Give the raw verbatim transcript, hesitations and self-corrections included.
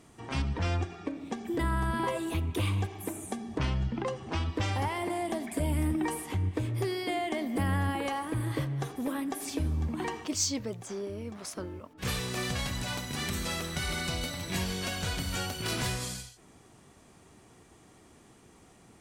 كل شي بدي بوصله.